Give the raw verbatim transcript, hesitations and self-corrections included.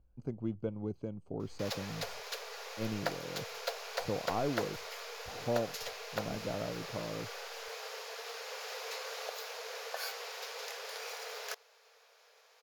I think we've been within four seconds anyway. So I was pumped when I got out of the car.